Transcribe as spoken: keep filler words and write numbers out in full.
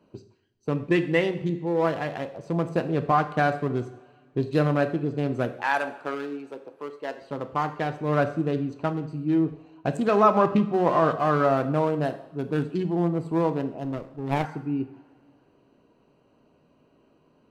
Some big name people. I, I, I someone sent me a podcast with this this gentleman. I think his name is like Adam Curry. He's like the first guy to start a podcast. Lord, I see that he's coming to you. I see that a lot more people are are uh, knowing that, that there's evil in this world, and and there has to be